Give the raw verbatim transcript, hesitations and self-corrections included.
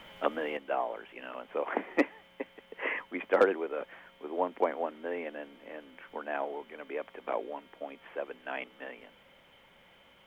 a million dollars, you know, and so we started with a with one point one million, and and we're now we're going to be up to about one point seven nine million.